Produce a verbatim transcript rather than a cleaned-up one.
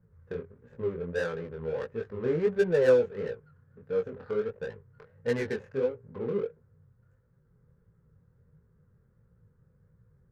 to smooth them down even more. Just leave the nails in. It doesn't hurt a thing. And you can still glue it.